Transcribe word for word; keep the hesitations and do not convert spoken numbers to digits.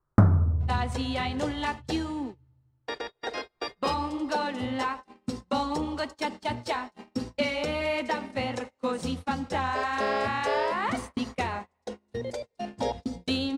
Quasi ai nulla più. Bongo la, bongo cia cia cia, è davvero così fantastica. Din